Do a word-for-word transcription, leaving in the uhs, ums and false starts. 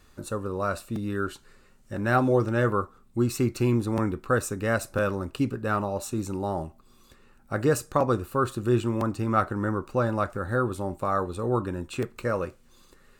over the last few years. And now more than ever, we see teams wanting to press the gas pedal and keep it down all season long. I guess probably the first Division One team I can remember playing like their hair was on fire was Oregon and Chip Kelly.